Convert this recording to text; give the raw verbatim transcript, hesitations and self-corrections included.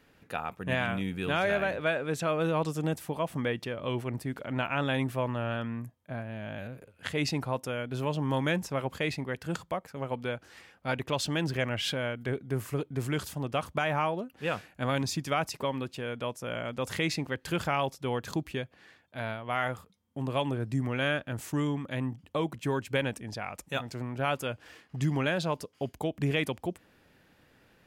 kaper die ja. nu wil nou, zijn. Ja, wij, wij, wij, zou, we hadden het er net vooraf een beetje over natuurlijk. Naar aanleiding van um, uh, Geesink had... Uh, dus er was een moment waarop Geesink werd teruggepakt. Waarop de, waar de klassementsrenners uh, de, de, de vlucht van de dag bijhaalden. Ja. En waar een situatie kwam dat, je, dat, uh, dat Geesink werd teruggehaald door het groepje... Uh, waar onder andere Dumoulin en Froome en ook George Bennett in zaten. Ja. En toen zaten... Dumoulin zat op kop, die reed op kop...